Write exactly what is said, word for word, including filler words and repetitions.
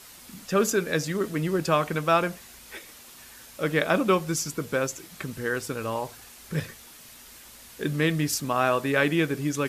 Tosin, as you were, when you were talking about him, okay, I don't know if this is the best comparison at all, but it made me smile. The idea that he's like